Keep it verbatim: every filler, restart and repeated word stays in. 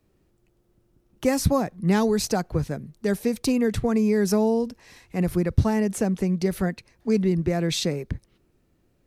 Guess what? Now we're stuck with them. They're fifteen or twenty years old, and if we'd have planted something different, we'd be in better shape.